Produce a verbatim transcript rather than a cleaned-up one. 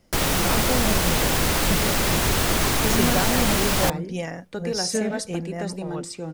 Si cal, canvia totes les seves petites dimensions.